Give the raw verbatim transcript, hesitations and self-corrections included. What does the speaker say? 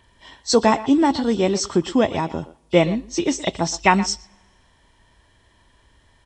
Sogar immaterielles Kulturerbe, denn sie ist etwas ganz